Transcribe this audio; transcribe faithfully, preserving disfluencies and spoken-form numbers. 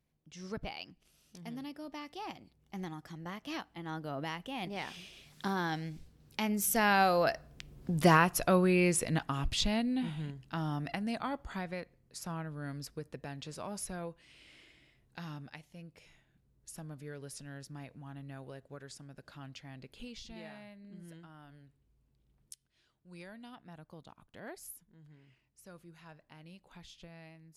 dripping. Mm-hmm. And then I go back in, and then I'll come back out, and I'll go back in. Yeah. Um, and so that's always an option. Mm-hmm. Um, and they are private sauna rooms with the benches. Also, um, I think some of your listeners might want to know, like, what are some of the contraindications? Yeah. Mm-hmm. Um, we are not medical doctors. Mm-hmm. So if you have any questions